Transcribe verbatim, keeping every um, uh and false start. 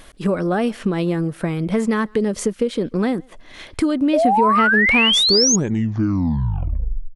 Your life, my young friend, has not been of sufficient length to admit of your having passed through any